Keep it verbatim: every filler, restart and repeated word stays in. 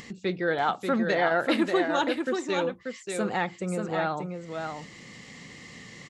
figure it out figure from there, out from if, there. We wanna, if we want to pursue some acting some as well. Acting as well.